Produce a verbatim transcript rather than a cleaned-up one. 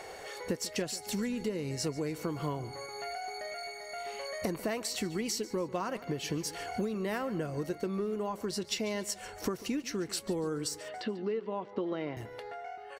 that's just three days away from home. And thanks to recent robotic missions, we now know that the moon offers a chance for future explorers to live off the land,